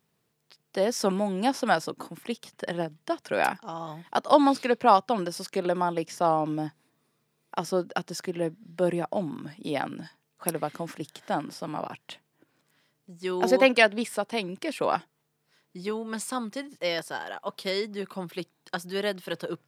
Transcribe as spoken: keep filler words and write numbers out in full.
det är så många som är så konflikträdda, tror jag. Ja. Att om man skulle prata om det så skulle man liksom, alltså att det skulle börja om igen, själva konflikten som har varit. Jo. Alltså jag tänker att vissa tänker så. Jo, men samtidigt är det så här, okej, okay, du är konflikt, alltså du är rädd för att ta upp